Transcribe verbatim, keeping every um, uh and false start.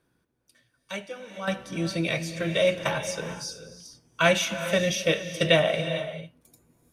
I don't like using extra day passes. I should finish it today.